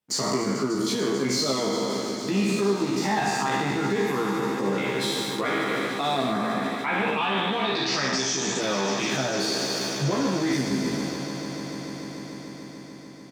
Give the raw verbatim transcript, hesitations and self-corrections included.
something to improve too. And so these early tests, I think, are good for organics, right? Um, I, I wanted to transition though because one of the reasons